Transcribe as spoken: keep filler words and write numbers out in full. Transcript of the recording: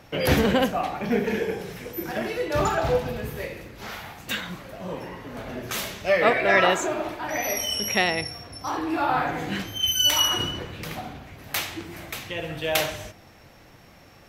It's not. I don't even know how to open this thing. Oh, there, oh, there it is. Alright. Okay. On guard. Get him, Jess.